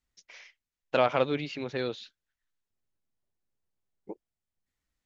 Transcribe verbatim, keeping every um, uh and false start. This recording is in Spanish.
Trabajar durísimo, C E Os.